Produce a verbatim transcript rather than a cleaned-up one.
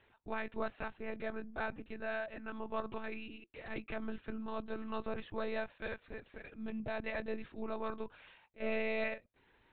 وهيتوسع فيها جامد بعد كده، انما برضه هي... هيكمل في المواد النظري شوية في... في... في من بعد اعدادي في اولى برضه. آه